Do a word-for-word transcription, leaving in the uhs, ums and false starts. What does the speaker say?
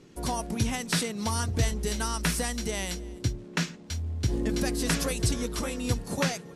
Comprehension, mind bending, I'm sending infection straight to your cranium quick.